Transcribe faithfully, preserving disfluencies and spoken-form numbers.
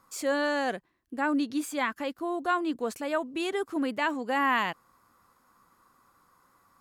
इसोर, गावनि गिसि आखाइखौ गावनि गस्लायाव बे रोखोमै दाहुगार।